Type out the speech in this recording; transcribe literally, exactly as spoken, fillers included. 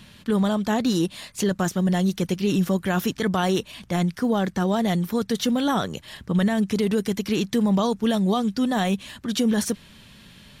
malam tadi selepas memenangi kategori infografik terbaik dan kewartawanan foto cemerlang. Pemenang kedua-dua kategori itu membawa pulang wang tunai berjumlah